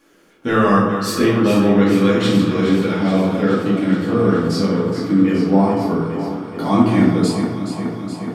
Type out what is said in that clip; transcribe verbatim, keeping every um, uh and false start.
There are state-level regulations related to how therapy can occur, and so it can be a block for on-campus